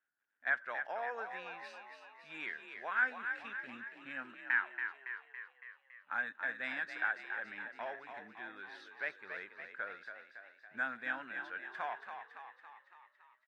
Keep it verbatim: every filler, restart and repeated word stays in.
After all of these years, why are you keeping him out? I, I, the answer, I, I mean, all we can do is speculate because none of the owners are talking.